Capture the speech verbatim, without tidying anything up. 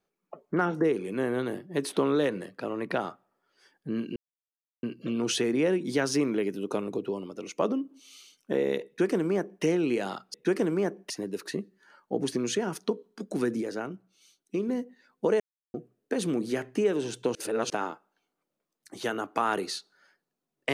Nas Daily, ναι, ναι, ναι. Έτσι τον λένε κανονικά. Νουσεριέρ Γιαζίν λέγεται το κανονικό του όνομα, τέλος πάντων. Ε, του έκανε μια τέλεια, του έκανε μια συνέντευξη, όπου στην ουσία αυτό που κουβεντιάζαν είναι, ωραία, πες μου, γιατί έδωσες τόσο φελαστά για να πάρεις